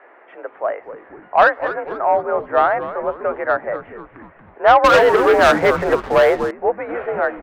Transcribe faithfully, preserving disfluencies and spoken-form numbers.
into place. Ours isn't an all-wheel drive, so let's go get our hitch. Now we're ready to bring our hitch into place. We'll be using our